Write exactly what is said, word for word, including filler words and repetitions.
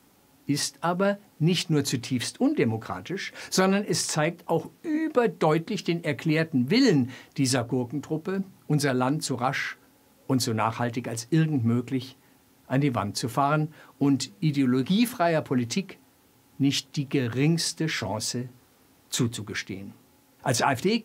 ist aber nicht nur zutiefst undemokratisch, sondern es zeigt auch überdeutlich den erklärten Willen dieser Gurkentruppe, unser Land so rasch und so nachhaltig als irgend möglich an die Wand zu fahren und ideologiefreier Politik nicht die geringste Chance zuzugestehen. Als AfD